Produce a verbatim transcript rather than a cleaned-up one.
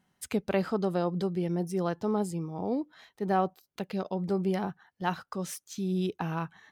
prechodové obdobie medzi letom a zimou, teda od takého obdobia ľahkosti a